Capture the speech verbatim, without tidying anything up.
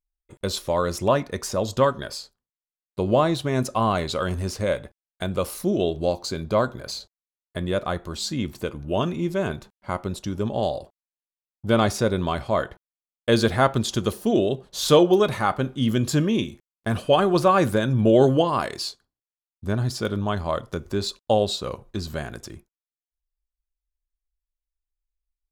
As far as light excels darkness. The wise man's eyes are in his head, and the fool walks in darkness. And yet I perceived that one event happens to them all. Then I said in my heart, As it happens to the fool, so will it happen even to me. And why was I then more wise? Then I said in my heart that this also is vanity.